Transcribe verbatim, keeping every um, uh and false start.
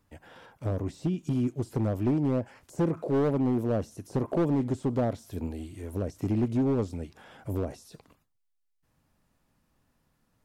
Руси и установление церковной власти, церковной государственной власти, религиозной власти.